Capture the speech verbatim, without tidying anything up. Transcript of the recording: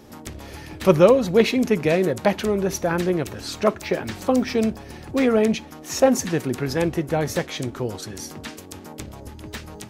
For those wishing to gain a better understanding of the structure and function, we arrange sensitively presented dissection courses.